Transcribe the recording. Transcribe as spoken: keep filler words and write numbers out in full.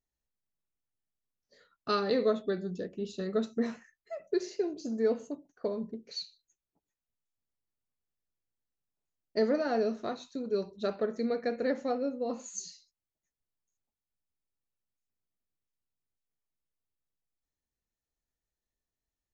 Ah, eu gosto bem do Jackie Chan, gosto bem dos filmes dele, são muito cómicos. É verdade, ele faz tudo, ele já partiu uma catrefada de ossos.